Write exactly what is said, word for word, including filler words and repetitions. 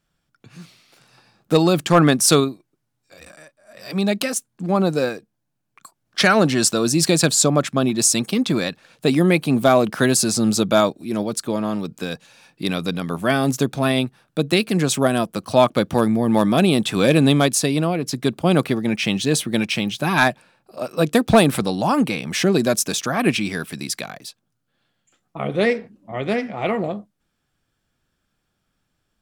The Live tournament. So, I mean, I guess one of the challenges, though, is these guys have so much money to sink into it that you're making valid criticisms about, you know, what's going on with the, you know, the number of rounds they're playing, but they can just run out the clock by pouring more and more money into it, and they might say, you know what, it's a good point. Okay, we're going to change this, we're going to change that. Uh, like, they're playing for the long game. Surely that's the strategy here for these guys. Are they? Are they? I don't know.